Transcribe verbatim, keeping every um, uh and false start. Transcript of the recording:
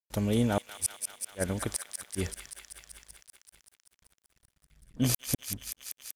تمرين او يعني ممكن تفكر فيها.